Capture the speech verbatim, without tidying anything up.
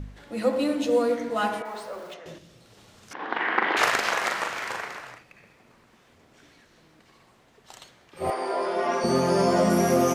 We hope you enjoy Black Forest Overture.